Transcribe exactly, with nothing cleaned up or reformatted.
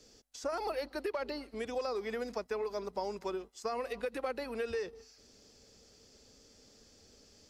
श्रावण एक गतिबाटै मृगोला रोगीले पनि पत्यावट गर्न पाउनु पर्यो। श्रावण एक गतिबाटै उनीहरूले